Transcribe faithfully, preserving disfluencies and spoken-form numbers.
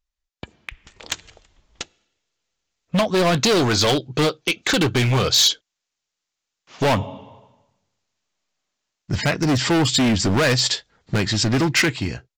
Not the ideal result, but it could have been worse. one. The fact that he's forced to use the rest makes this a little trickier.